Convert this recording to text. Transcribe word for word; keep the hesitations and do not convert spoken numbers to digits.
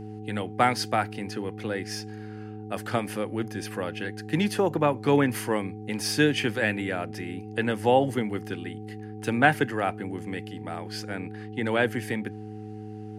you know, bounce back into a place of comfort with this project. Can you talk about going from In Search of N E R D and evolving with The Leak to method rapping with Mickey Mouse and, you know, everything